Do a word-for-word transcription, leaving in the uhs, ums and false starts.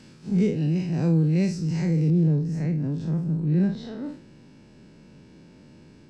ان احنا اول ناس، دي حاجه جميله وتسعدنا وتشرفنا كلنا.